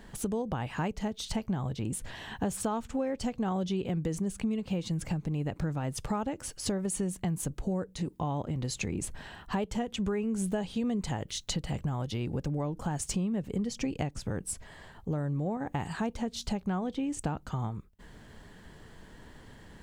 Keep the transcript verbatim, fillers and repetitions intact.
Possible by High Touch Technologies, a software technology and business communications company that provides products, services, and support to all industries. High Touch brings the human touch to technology with a world-class team of industry experts. Learn more at high touch technologies dot com.